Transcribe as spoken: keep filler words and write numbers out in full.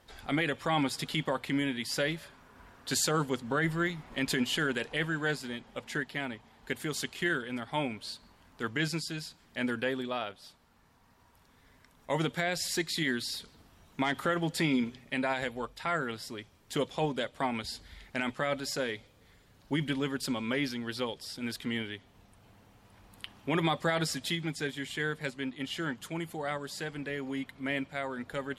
I made a promise to keep our community safe, to serve with bravery, and to ensure that every resident of Trigg County could feel secure in their homes, their businesses, and their daily lives. Over the past six years, my incredible team and I have worked tirelessly to uphold that promise, and I'm proud to say we've delivered some amazing results in this community. One of my proudest achievements as your sheriff has been ensuring twenty-four hour, seven day a week manpower and coverage